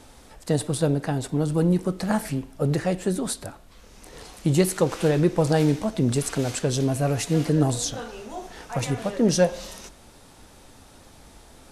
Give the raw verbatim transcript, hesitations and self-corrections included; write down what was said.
w ten sposób zamykając mu nos, bo on nie potrafi oddychać przez usta. I dziecko, które my poznajemy po tym, dziecko na przykład, że ma zarośnięte nozdrza, właśnie po tym, że